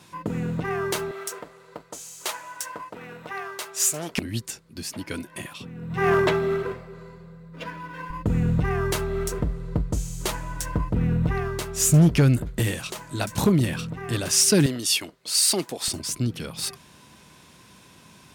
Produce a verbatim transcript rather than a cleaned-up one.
cinq huit de Sneak On Air. Sneak On Air, la première et la seule émission cent pour cent sneakers